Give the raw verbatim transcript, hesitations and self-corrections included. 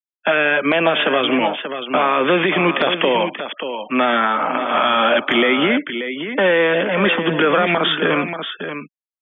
ε, με ένα σεβασμό. Α, δεν δείχνει ούτε αυτό, αυτό να α, επιλέγει. επιλέγει. Ε, εμείς από την πλευρά μας ε,